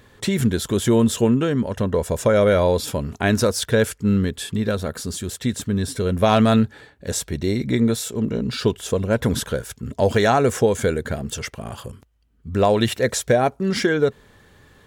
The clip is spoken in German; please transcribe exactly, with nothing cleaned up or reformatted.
Tiefendiskussionsrunde im Otterndorfer Feuerwehrhaus von Einsatzkräften mit Niedersachsens Justizministerin Wahlmann, S P D, ging es um den Schutz von Rettungskräften. Auch reale Vorfälle kamen zur Sprache. Blaulichtexperten schilderten